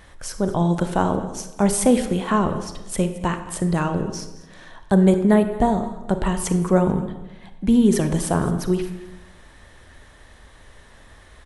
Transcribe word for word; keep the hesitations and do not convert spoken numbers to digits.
when all the fowls are safely housed, save bats and owls. A midnight bell, a passing groan, these are the sounds we